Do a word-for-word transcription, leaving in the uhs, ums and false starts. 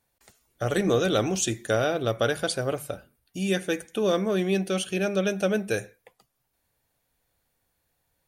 Al ritmo de la música, la pareja se abraza y efectúa movimientos girando lentamente.